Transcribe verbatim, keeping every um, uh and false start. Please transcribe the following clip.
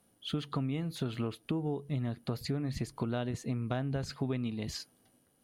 Sus comienzos los tuvo en actuaciones escolares en bandas juveniles.